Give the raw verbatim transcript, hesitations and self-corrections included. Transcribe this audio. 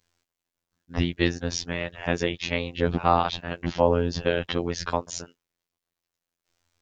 The businessman has a change of heart and follows her to Wisconsin.